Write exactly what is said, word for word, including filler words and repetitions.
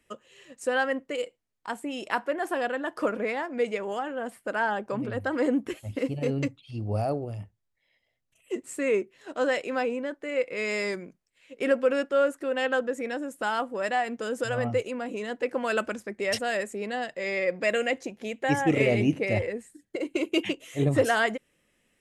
Solamente así, apenas agarré la correa, me llevó arrastrada completamente. Imagina de un chihuahua. Sí, o sea, imagínate, em, y lo peor de todo es que una de las vecinas estaba afuera, entonces No, solamente imagínate como de la perspectiva de esa vecina, eh, ver a una qué chiquita eh, surrealista. que es, Es lo se la más, va a llevar.